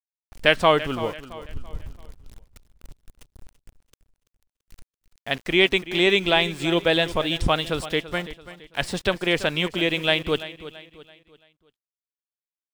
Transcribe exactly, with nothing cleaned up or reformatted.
That's how it will work. And creating clearing line zero balance for each financial statement. A system creates a new clearing line to a